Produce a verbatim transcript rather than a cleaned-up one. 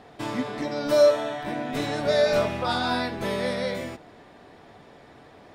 You can look and you will find me.